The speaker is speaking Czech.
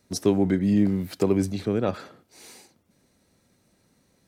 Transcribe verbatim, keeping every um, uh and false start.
se to objeví v televizních novinách.